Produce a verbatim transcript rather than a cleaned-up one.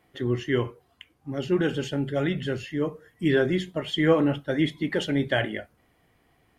Distribució, mesures de centralització i de dispersió en estadística sanitària.